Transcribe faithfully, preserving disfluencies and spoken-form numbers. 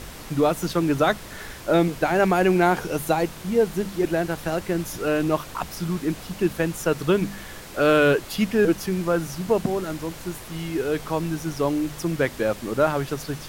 Du hast es schon gesagt, ähm, deiner Meinung nach seid ihr, sind die Atlanta Falcons äh, noch absolut im Titelfenster drin. Äh, Titel bzw. Super Bowl, ansonsten ist die äh, kommende Saison zum Wegwerfen, oder? Habe ich das richtig